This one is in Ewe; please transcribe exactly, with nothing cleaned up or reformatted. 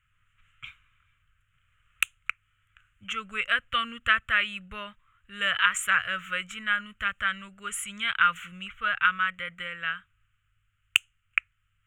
Dzogoe etɔ̃ nutata yibɔ le asa eve dzi na nutata nogo si nye avumi ƒe amadede la.